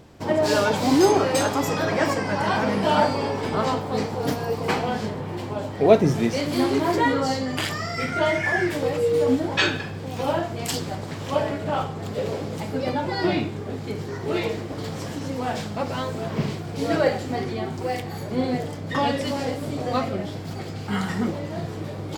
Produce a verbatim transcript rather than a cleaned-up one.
C'est vachement bien. Attends, c'est regarde, c'est pas ta caméra. What is this? Oui. Oui. Excusez-moi. Hop, un. Ouais, tu m'as dit, hein. Ouais. Mmh. Ouais, c'est facile.